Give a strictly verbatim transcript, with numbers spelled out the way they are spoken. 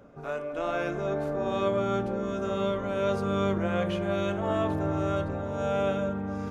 And I look forward to the resurrection of the dead.